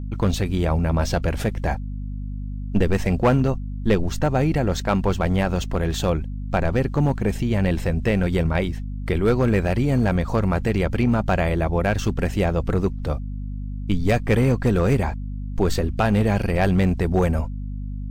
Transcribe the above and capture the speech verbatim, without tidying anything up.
conseguía una masa perfecta. De vez en cuando, le gustaba ir a los campos bañados por el sol para ver cómo crecían el centeno y el maíz, que luego le darían la mejor materia prima para elaborar su preciado producto. Y ya creo que lo era, pues el pan era realmente bueno.